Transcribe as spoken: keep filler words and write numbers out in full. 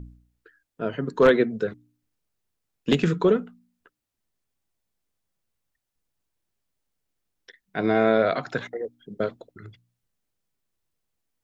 انا بحب الكوره جدا. ليكي في الكوره؟ انا اكتر حاجه بحبها الكوره.